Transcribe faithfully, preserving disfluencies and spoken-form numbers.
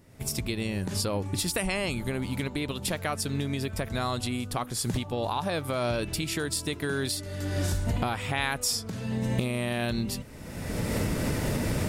to get in. So it's just a hang. You're gonna be, you're gonna be able to check out some new music technology, talk to some people. I'll have uh, t-shirts, stickers, uh, hats, and